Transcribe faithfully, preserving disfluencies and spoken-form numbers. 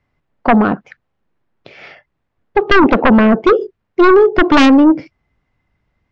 κομμάτι. Το πέμπτο κομμάτι είναι το planning